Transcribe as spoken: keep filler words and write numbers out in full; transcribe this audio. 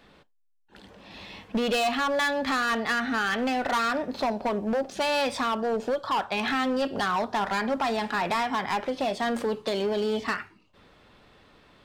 ดีเดย์ห้ามนั่งทานอาหารในร้านส่งผลบุฟเฟ่ชาบูฟู้ดคอร์ทในห้างเงียบเหงาแต่ร้านทั่วไปยังขายได้ผ่านแอปพลิเคชันฟู้ดเดลิเวอรี่ค่ะ